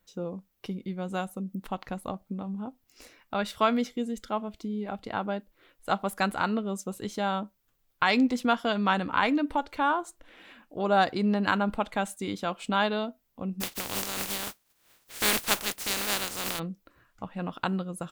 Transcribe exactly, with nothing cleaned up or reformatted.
so gegenüber saß und einen Podcast aufgenommen habe. Aber ich freue mich riesig drauf auf die, auf die Arbeit. Ist auch was ganz anderes, was ich ja eigentlich mache in meinem eigenen Podcast oder in den anderen Podcasts, die ich auch schneide und nicht nur unseren hier schön fabrizieren werde, sondern auch ja noch andere Sachen